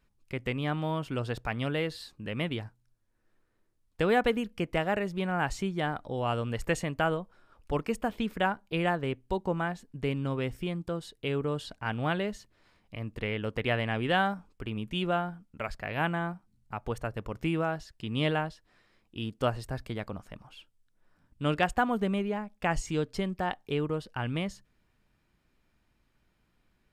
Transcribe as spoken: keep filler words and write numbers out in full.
que teníamos los españoles de media. Te voy a pedir que te agarres bien a la silla o a donde estés sentado, porque esta cifra era de poco más de novecientos euros anuales entre lotería de Navidad, primitiva, rasca y gana, apuestas deportivas, quinielas y todas estas que ya conocemos. Nos gastamos de media casi ochenta euros al mes